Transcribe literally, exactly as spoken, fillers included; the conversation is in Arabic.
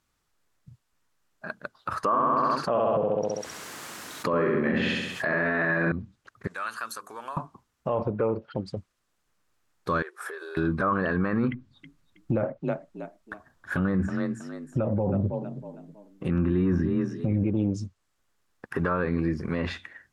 اخترت. اه. طيب ماشي. آم، في الدوري الخمسة الكبرى. اه، في الدوري الخمسة. طيب في الدوري الألماني. لا. فرنسي. لا برضه. إنجليزي. انجليزي. في الدوري الإنجليزي ماشي.